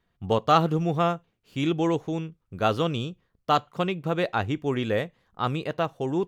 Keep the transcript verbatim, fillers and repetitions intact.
বতাহ-ধুমুহা, শিল-বৰষুণ, গাজনি তাৎক্ষণিকভাৱে আহি পৰিলে আমি এটা সৰু